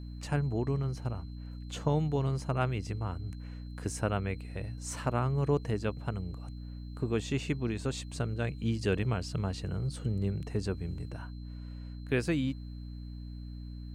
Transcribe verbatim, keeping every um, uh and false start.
잘 모르는 사람, 처음 보는 사람이지만 그 사람에게 사랑으로 대접하는 것, 그것이 히브리서 십삼 장 이 절이 말씀하시는 손님 대접입니다. 그래서 이